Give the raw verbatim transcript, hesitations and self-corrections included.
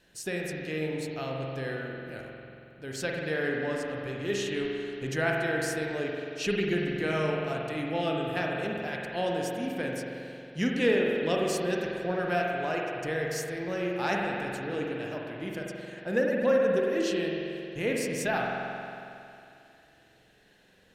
stay in some games uh, with their, you know, their secondary was a big issue. They draft Derek Stingley, should be good to go uh, day one and have an impact on this defense. You give Lovie Smith a cornerback like Derek Stingley, I think that's really going to help their defense. And then they play in the division, the A F C South.